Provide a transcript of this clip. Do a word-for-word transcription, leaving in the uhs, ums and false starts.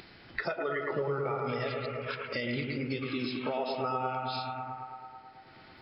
cutlery corner dot net, and you can get these cross knives